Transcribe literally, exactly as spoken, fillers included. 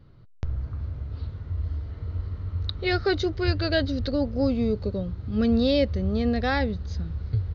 Я хочу поиграть в другую игру. Мне это не нравится.